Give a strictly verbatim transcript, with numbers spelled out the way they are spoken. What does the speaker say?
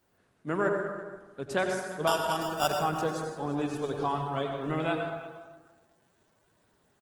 Remember, a text without out of context only leaves us with a con, right? Remember that?